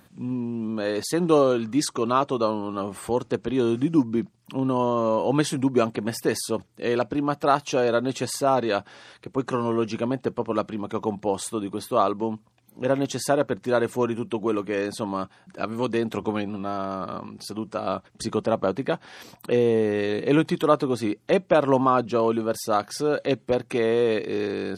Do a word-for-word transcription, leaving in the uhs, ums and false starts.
mh, essendo il disco nato da un forte periodo di dubbi, uno, ho messo in dubbio anche me stesso, e la prima traccia era necessaria, che poi cronologicamente è proprio la prima che ho composto di questo album, era necessaria per tirare fuori tutto quello che insomma avevo dentro come in una seduta psicoterapeutica, e, e l'ho intitolato così, e per l'omaggio a Oliver Sacks e perché eh,